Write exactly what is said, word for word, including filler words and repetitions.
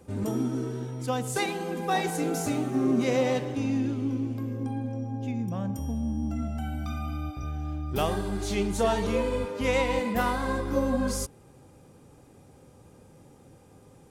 夢在星輝閃閃夜飄於晚空，流傳在月夜那故事。